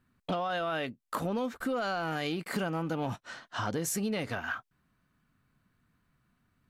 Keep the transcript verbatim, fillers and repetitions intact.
おいおい、この服はいくらなんでも派手すぎねえか。